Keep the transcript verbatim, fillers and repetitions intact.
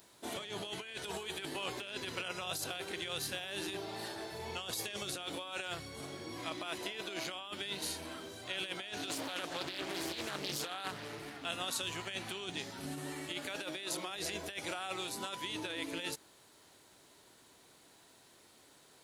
Foi um momento muito importante para a nossa arquidiocese. Nós temos agora, a partir dos jovens, elementos para podermos dinamizar a nossa juventude e cada vez mais integrá-los na vida eclesiástica.